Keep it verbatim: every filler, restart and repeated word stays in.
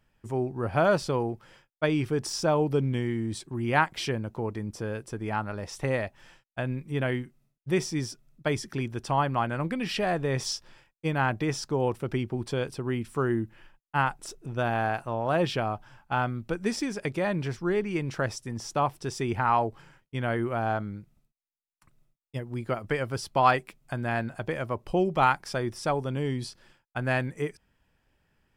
rehearsal favoured sell the news reaction, according to, to the analyst here. And, you know, this is basically the timeline. And I'm going to share this in our Discord for people to, to read through at their leisure. Um, but this is, again, just really interesting stuff to see how, you know, um, you know, we got a bit of a spike and then a bit of a pullback. So sell the news, and then it